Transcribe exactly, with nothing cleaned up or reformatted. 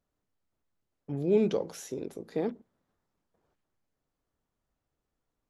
Wohndog-Scenes, okay.